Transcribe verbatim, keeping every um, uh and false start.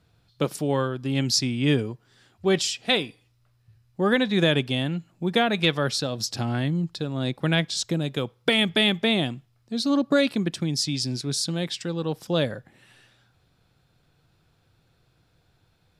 before the M C U, which, hey, we're going to do that again. We got to give ourselves time to, like, we're not just going to go bam, bam, bam. There's a little break in between seasons with some extra little flair.